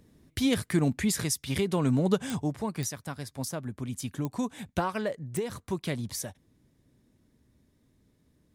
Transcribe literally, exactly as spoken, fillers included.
pire que l'on puisse respirer dans le monde, au point que certains responsables politiques locaux parlent d'airpocalypse.